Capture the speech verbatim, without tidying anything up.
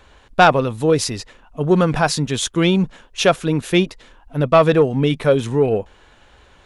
Babble of voices, a woman passenger's scream, shuffling feet, and above it all Miko's roar.